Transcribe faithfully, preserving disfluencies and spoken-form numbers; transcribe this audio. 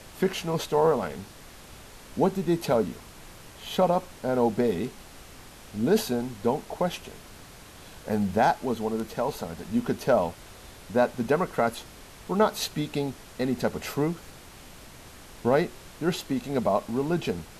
Fictional storyline. What did they tell you? Shut up and obey. Listen, don't question. And that was one of the tell signs that you could tell that the Democrats were not speaking any type of truth, right? They're speaking about religion.